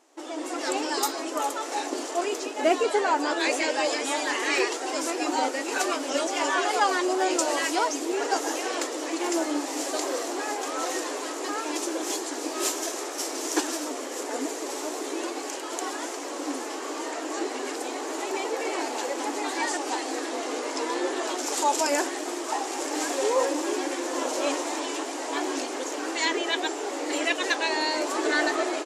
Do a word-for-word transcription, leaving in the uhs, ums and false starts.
देखी चला ना apa ya? Akhirnya kan, akhirnya kan naka